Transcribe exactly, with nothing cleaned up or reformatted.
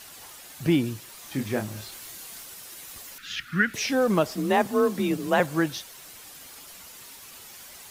be too generous. Scripture must never be leveraged